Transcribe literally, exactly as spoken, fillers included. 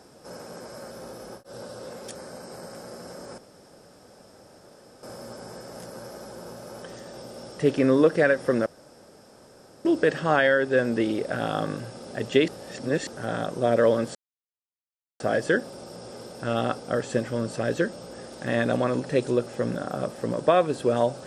Taking a look at it from the a little bit higher than the um, adjacent uh, lateral incisor, uh, or central incisor, and I want to take a look from uh, from above as well.